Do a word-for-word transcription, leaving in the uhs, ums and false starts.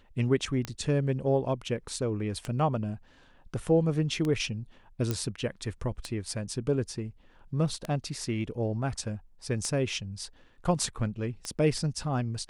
in which we determine all objects solely as phenomena, the form of intuition, as a subjective property of sensibility, must antecede all matter, sensations. Consequently, space and time must